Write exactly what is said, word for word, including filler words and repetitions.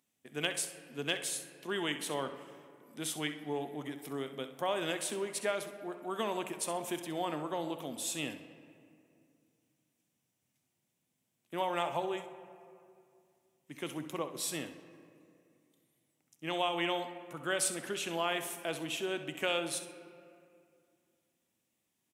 The next the next three weeks are, this week we'll we'll get through it, but probably the next two weeks, guys, we're, we're going to look at Psalm fifty-one and we're going to look on sin. You know why we're not holy? Because we put up with sin. You know why we don't progress in the Christian life as we should? Because